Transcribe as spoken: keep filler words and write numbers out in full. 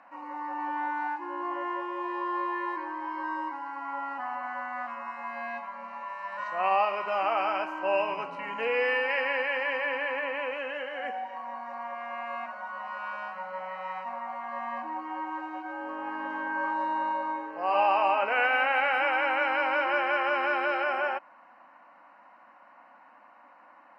Jardin fortuné,